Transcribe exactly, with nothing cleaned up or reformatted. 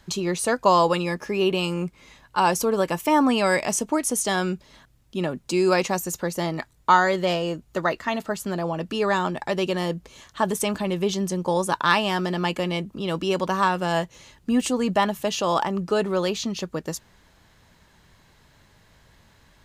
to your circle when you're creating uh, sort of like a family or a support system. You know, do I trust this person? Are they the right kind of person that I want to be around? Are they going to have the same kind of visions and goals that I am? And am I going to, you know, be able to have a mutually beneficial and good relationship with this?